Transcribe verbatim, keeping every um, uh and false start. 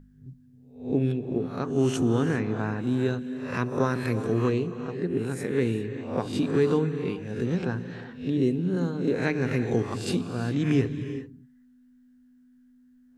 cùng của các vua chúa này và đi uh, tham quan thành phố Huế. Tiếp đến là sẽ về Quảng Trị quê tôi để uh, thứ nhất là đi đến uh, địa danh là thành cổ Quảng Trị và đi biển.